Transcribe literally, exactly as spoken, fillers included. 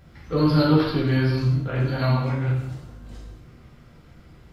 Irgendwo in der Luft gewesen, da hinter einer Wolke.